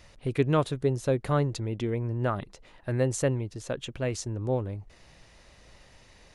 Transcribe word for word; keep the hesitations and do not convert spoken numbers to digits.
He could not have been so kind to me during the night, and then send me to such a place in the morning.